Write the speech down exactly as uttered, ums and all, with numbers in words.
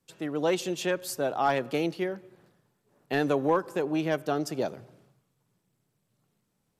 the relationships that I have gained here and the work that we have done together.